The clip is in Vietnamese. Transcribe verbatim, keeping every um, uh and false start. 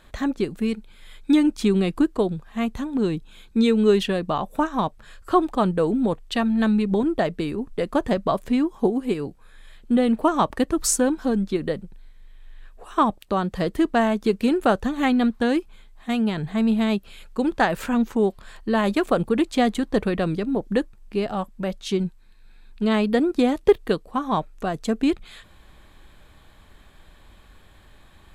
tham dự viên. Nhưng chiều ngày cuối cùng, hai tháng mười, nhiều người rời bỏ khóa họp, không còn đủ một trăm năm mươi bốn đại biểu để có thể bỏ phiếu hữu hiệu, nên khóa họp kết thúc sớm hơn dự định. Khóa họp toàn thể thứ ba dự kiến vào tháng hai năm tới, hai nghìn không trăm hai mươi hai, cũng tại Frankfurt, là giáo phận của Đức cha Chủ tịch Hội đồng Giám mục Đức Georg Bechin. Ngài đánh giá tích cực khóa họp và cho biết